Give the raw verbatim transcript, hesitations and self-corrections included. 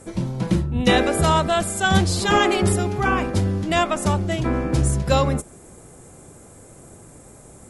Never saw the sun shining so bright. Never saw things going